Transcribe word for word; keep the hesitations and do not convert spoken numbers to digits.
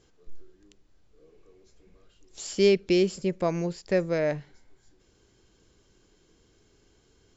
все песни по муз тв